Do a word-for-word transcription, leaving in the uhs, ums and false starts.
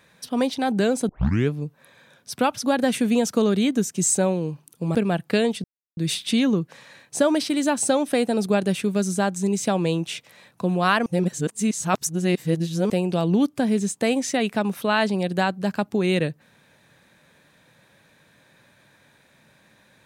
principalmente na dança do frevo. Os próprios guarda-chuvinhas coloridos, que são uma cor marcante do estilo, são uma estilização feita nos guarda-chuvas usados inicialmente, como arma e sapos dos efeitos, tendo a luta, resistência e camuflagem herdado da capoeira.